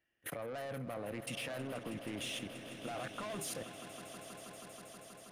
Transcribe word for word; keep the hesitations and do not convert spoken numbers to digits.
fra l'erba la reticella coi pesci, la raccolse